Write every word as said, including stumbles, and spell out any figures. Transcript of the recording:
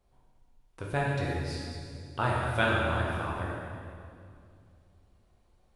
The fact is, I have found my father.